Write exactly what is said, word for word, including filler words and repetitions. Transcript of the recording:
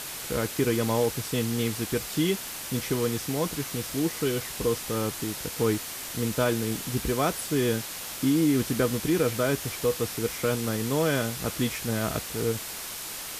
Акира Ямаока семь дней в заперти, ничего не смотришь, не слушаешь, просто ты такой ментальной депривации, и у тебя внутри рождается что-то совершенно иное, отличное от